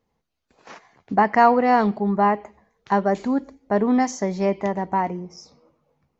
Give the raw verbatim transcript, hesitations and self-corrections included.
Va caure en combat abatut per una sageta de Paris.